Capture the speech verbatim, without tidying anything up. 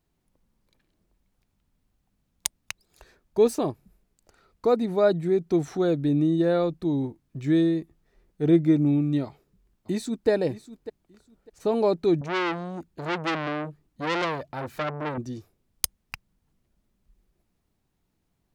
Kosa Côte d'Ivoire jue'e tofue Benin yɛɛ to jue'e reggae nu niɔ. Isu tɛlɛ sɔngɔ to jue'e reggae nu yɛlɛ Alpha Blondy.